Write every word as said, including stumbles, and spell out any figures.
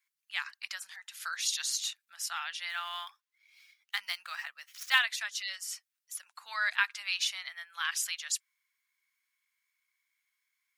yeah, it doesn't hurt to first just massage it all, and then go ahead with static stretches, some core activation, and then lastly just